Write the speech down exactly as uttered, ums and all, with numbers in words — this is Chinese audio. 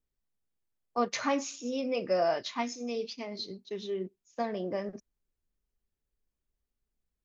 哦，川西那个川西那一片是就是森林跟